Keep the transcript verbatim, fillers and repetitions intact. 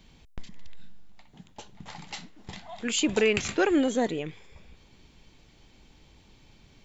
включи брейншторм на заре